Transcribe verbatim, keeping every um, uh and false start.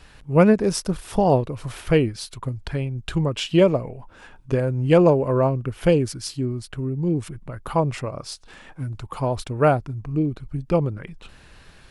When it is the fault of a face to contain too much yellow, then yellow around the face is used to remove it by contrast and to cause the red and blue to predominate.